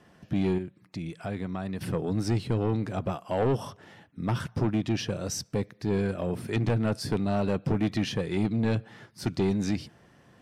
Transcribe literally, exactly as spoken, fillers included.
die allgemeine Verunsicherung, aber auch machtpolitische Aspekte auf internationaler politischer Ebene, zu denen sich